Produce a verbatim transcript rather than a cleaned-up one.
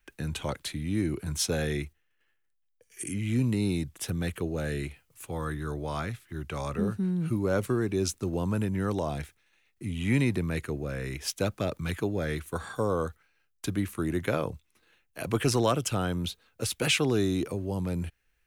and talk to you and say, you need to make a way for your wife, your daughter, mm-hmm. whoever it is, the woman in your life, you need to make a way, step up, make a way for her to be free to go. Because a lot of times, especially a woman